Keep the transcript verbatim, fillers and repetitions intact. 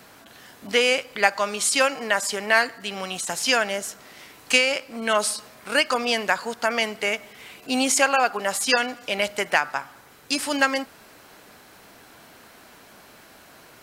de la Comisión Nacional de Inmunizaciones, que nos recomienda justamente iniciar la vacunación en esta etapa. Y fundamentalmente